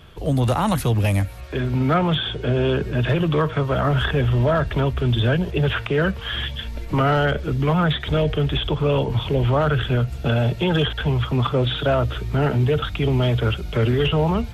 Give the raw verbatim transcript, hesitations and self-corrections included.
onder de aandacht wil brengen. Uh, namens uh, het hele dorp hebben we aangegeven waar knelpunten zijn in het verkeer. Maar het belangrijkste knelpunt is toch wel een geloofwaardige uh, inrichting van de Grote Straat naar een dertig kilometer per uur zone.